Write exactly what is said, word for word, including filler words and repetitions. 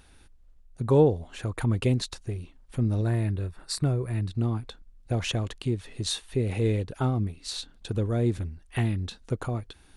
The Gaul shall come against thee from the land of snow and night. Thou shalt give his fair-haired armies to the raven and the kite.